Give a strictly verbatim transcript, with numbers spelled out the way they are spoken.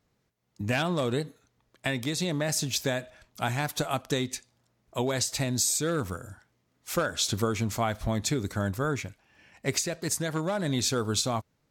download it, and it gives me a message that I have to update O S X server first to version five point two, the current version. Except it's never run any server software.